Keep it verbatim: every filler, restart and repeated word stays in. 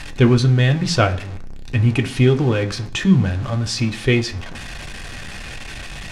There was a man beside him, and he could feel the legs of two men on the seat facing him.